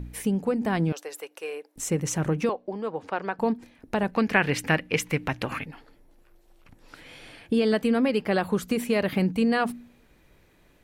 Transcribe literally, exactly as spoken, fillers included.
cincuenta años desde que se desarrolló un nuevo fármaco para contrarrestar este patógeno. Y en Latinoamérica, la justicia argentina